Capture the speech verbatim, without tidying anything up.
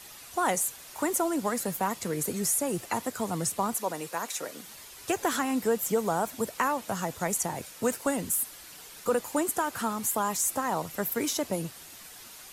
Plus, Quince only works with factories that use safe, ethical, and responsible manufacturing. Get the high-end goods you'll love without the high price tag with Quince. Go to quince dot com slash style for free shipping